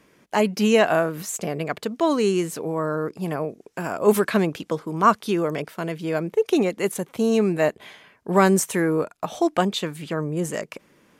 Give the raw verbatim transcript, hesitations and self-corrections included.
idea of standing up to bullies or, you know, uh, overcoming people who mock you or make fun of you, I'm thinking it, it's a theme that runs through a whole bunch of your music.